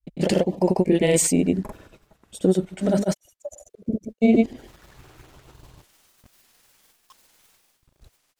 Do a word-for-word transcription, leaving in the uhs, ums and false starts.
troppo complessi, strutturati.